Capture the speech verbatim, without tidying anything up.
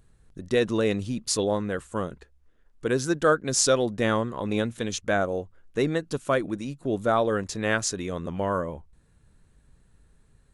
The dead lay in heaps along their front. But as the darkness settled down on the unfinished battle, they meant to fight with equal valor and tenacity on the morrow.